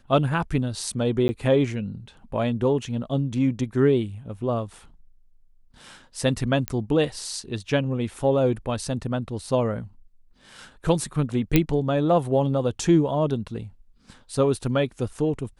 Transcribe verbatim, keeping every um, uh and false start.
Unhappiness may be occasioned by indulging an undue degree of love. Sentimental bliss is generally followed by sentimental sorrow. Consequently, people may love one another too ardently, so as to make the thought of